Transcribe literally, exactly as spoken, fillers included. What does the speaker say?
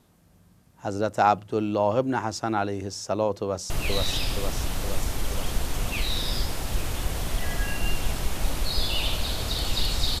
حضرت عبدالله ابن حسن علیه السلام و السلام